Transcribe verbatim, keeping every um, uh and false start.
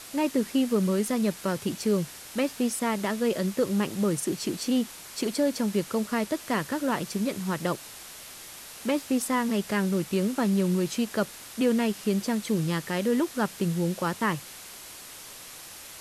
Ngay từ khi vừa mới gia nhập vào thị trường, Betvisa đã gây ấn tượng mạnh bởi sự chịu chi, chịu chơi trong việc công khai tất cả các loại chứng nhận hoạt động. Betvisa ngày càng nổi tiếng và nhiều người truy cập, điều này khiến trang chủ nhà cái đôi lúc gặp tình huống quá tải.